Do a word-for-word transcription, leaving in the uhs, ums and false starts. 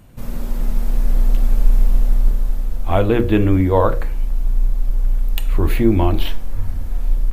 I lived in New York for a few months.